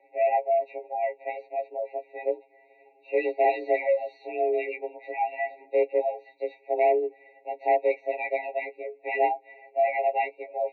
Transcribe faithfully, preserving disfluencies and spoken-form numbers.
Ridiculous, just for them, and topics that are going to make you better, they're going to make you more